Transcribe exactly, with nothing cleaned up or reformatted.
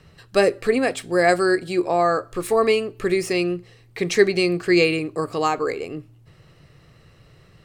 But pretty much wherever you are performing, producing, contributing, creating, or collaborating.